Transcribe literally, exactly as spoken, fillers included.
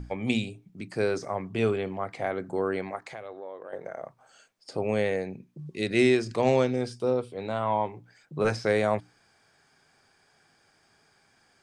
on me because I'm building my category and my catalog right now. So when it is going and stuff, and now I'm, let's say I'm